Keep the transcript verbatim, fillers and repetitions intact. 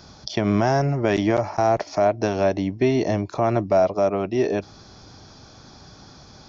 که من و یا هر فرد غریبه‌ای امکان برقراری ارتباط